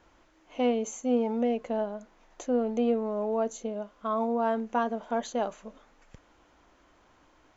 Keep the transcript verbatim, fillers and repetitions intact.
Hey, she make to leave watch on one but herself.